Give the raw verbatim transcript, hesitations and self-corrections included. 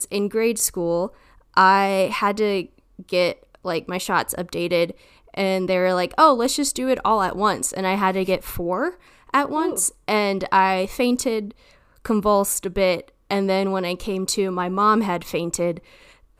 in grade school, I had to get like my shots updated, and they were like, oh, let's just do it all at once. And I had to get four at once. Ooh. And I fainted, convulsed a bit. And then when I came to, my mom had fainted.